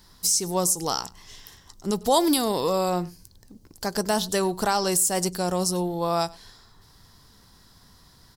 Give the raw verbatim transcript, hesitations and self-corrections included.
всего зла. Но помню, как однажды украла из садика розового